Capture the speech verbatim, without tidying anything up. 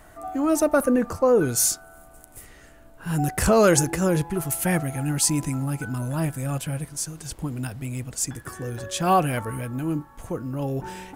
And what is that about the new clothes? And the colors, the colors, beautiful fabric. I've never seen anything like it in my life. They all try to conceal disappointment not being able to see the clothes. A child, however, who had no important role